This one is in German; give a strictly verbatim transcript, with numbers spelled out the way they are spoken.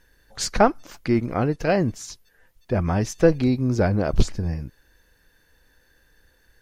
Boxkampf gegen alle Trends. Der Meister gegen seine Abstinenz.